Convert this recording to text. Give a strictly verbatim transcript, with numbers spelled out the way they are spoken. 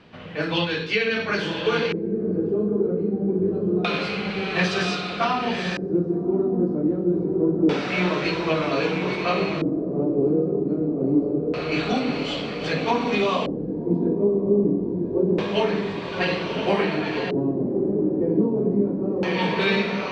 en donde tiene presupuesto. Necesitamos del sector empresarial, del sector productivo, agrícola, ganadero y forestal para poder desarrollar el país. Y juntos, sector privado y sector público, oren, oren, oren. Que Dios bendiga a cada uno.